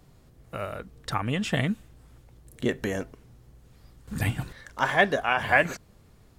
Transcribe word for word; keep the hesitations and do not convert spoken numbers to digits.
uh, Tommy and Shane get bent. Damn. I had to. I had. To.